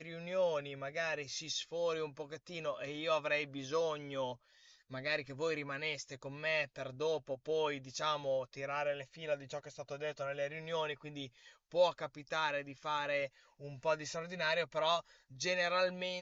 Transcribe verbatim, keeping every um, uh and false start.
riunioni magari si sfori un pochettino e io avrei bisogno magari che voi rimaneste con me per dopo poi, diciamo, tirare le fila di ciò che è stato detto nelle riunioni, quindi può capitare di fare un po' di straordinario, però generalmente